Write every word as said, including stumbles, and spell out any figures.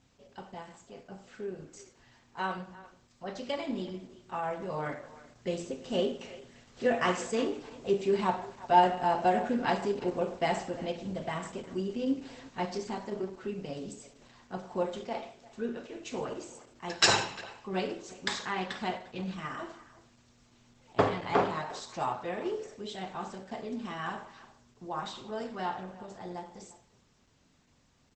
a basket of fruit. Um, what you're going to need are your basic cake, your icing. If you have but, uh, buttercream icing, it will work best with making the basket weaving. I just have the whipped cream base. Of course, you got fruit of your choice. I got grapes, which I cut in half. And I have strawberries, which I also cut in half, washed really well, and of course I let this